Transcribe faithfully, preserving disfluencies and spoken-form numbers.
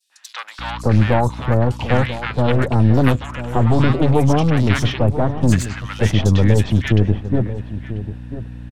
Stonegall Claire Court, Carry and Limit have voted overwhelmingly to strike action. This is in relation to a dispute